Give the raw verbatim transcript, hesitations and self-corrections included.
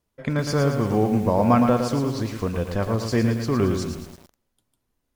Ereignisse bewogen Baumann dazu, sich von der Terrorszene zu lösen.